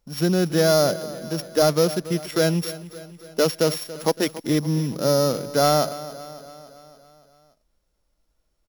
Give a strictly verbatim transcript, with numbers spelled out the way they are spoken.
Sinne der, des Diversity Trends, dass das Topic eben äh, da